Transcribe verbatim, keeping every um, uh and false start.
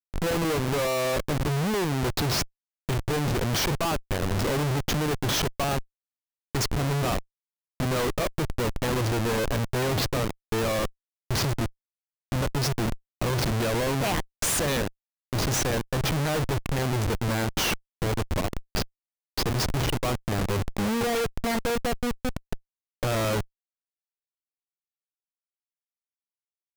one of uh, the moon, which is brings in Shabbat candles. Always the minute of Shabbat is coming up. You know, up with the candles are there, and they are starting. They are. This is the. This is the. Those are yellow. Yeah. Sand. This is sand. And you have the candles that match all the products. So this is the Shabbat candle. Yellow candles. Uh.